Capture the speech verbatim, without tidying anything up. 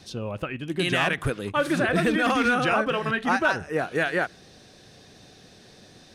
So I thought you did a good Inadequately. job. Inadequately. I was going to say, I thought you did no, a decent no, job, I, but I want to make you do better. I, I, yeah, yeah, yeah.